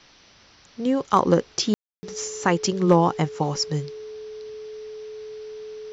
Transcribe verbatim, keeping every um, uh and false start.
New outlet teams citing law enforcement.